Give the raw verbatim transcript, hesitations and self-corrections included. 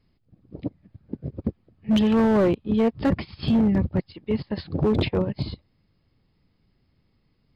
Джой, я так сильно по тебе соскучилась.